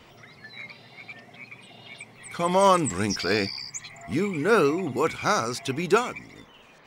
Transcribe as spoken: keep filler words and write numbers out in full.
Come on, Brinkley. You know what has to be done.